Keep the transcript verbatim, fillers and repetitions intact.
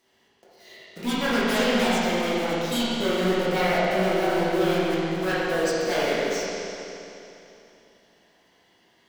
People who play Destiny will keep the room developed and will win, work those players.